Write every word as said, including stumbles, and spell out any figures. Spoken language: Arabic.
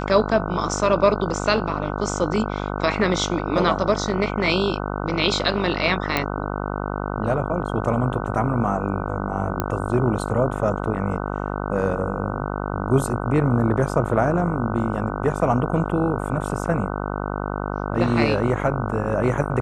كوكب مأثرة برضو بالسلب على القصة دي، فاحنا مش ما طبعا نعتبرش ان احنا ايه بنعيش اجمل ايام حياتنا. لا لا خالص. وطالما انتوا بتتعاملوا مع ال- مع التصدير والاستيراد، فانتوا يعني آه، جزء كبير من اللي بيحصل في العالم بي يعني بيحصل عندكم انتوا في نفس الثانية. ده اي حقيقي. اي حد اي حد